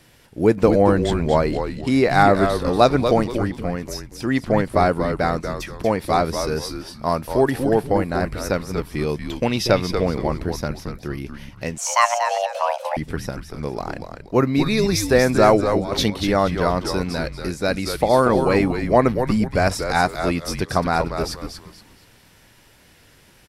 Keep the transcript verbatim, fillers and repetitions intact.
With the With orange, the orange and white, white he, he averaged eleven point three points, three point five rebounds, and two point five assists on forty-four point nine percent from the field, twenty-seven point one percent from three, and seventy-eight point three percent from the line. What immediately stands out while watching Keon Johnson that is that he's far and away one of the best athletes to come out of this